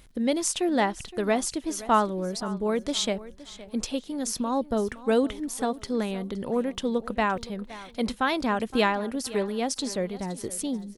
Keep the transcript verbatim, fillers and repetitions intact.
The minister left the rest of his followers on board the ship, and taking a small boat, rowed himself to land in order to look about him and to find out if the island was really as deserted as it seemed.